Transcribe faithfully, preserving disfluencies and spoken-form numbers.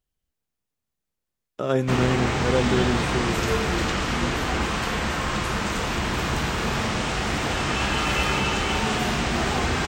Aynen aynen. Herhalde öyle bir şey olur.